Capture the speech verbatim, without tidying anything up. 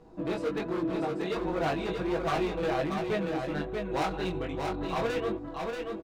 தேசத்தை குறித்து நாம் செய்ய போகிற அரிய பெரிய காரியங்களை அறிவிப்பேன் வார்த்தையின்படி அவரை அவரை